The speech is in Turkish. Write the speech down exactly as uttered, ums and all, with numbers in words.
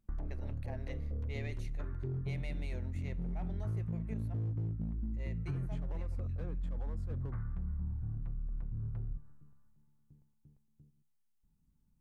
kazanıp kendi bir eve çıkıp yemeğimi yiyorum, şey yapıyorum. Ben bunu nasıl yapabiliyorsam e, bir insan çabalasa, evet çabalasa yapabilir.